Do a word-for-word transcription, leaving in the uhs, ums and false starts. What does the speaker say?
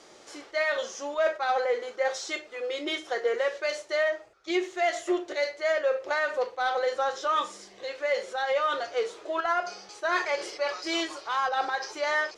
joué par le leadership du ministre de l'E P S T qui fait sous-traiter le preuve par les agences privées Zion et Schoolab sans expertise en la matière